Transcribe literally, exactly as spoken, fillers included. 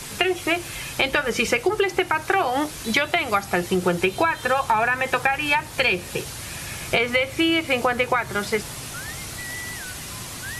trece. Entonces, si se cumple este patrón, yo tengo hasta el cincuenta y cuatro, ahora me tocaría trece. Es decir, cincuenta y cuatro,